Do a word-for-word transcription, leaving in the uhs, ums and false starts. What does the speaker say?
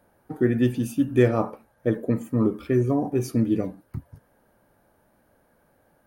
Que les déficits dérapent, elle confond le présent et son bilan.